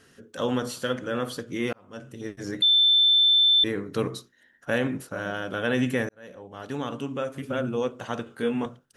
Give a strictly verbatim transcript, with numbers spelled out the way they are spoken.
اول ما تشتغل تلاقي نفسك ايه عمال تهز ايه وترقص، فاهم؟ فالاغاني دي كانت رايقه. وبعديهم على طول بقى في بقى اللي هو اتحاد القمه،